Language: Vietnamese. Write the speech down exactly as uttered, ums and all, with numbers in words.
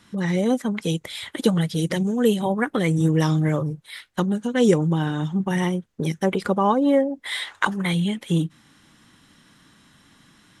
Vậy á, xong chị nói chung là chị ta muốn ly hôn rất là nhiều lần rồi, xong mới có cái vụ mà hôm qua nhà tao đi coi bói á, ông này á thì